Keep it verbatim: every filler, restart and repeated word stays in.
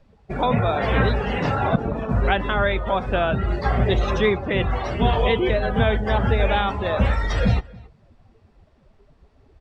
Converse, and Harry Potter, the stupid idiot that knows nothing about it.